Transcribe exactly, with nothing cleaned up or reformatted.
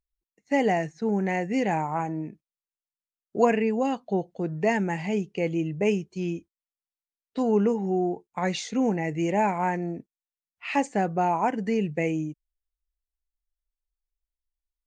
ثلاثون ذراعا، والرواق قدام هيكل البيت طوله عشرون ذراعا حسب عرض البيت.